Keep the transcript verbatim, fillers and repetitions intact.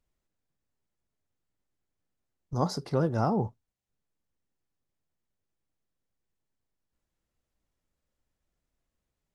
Nossa, que legal.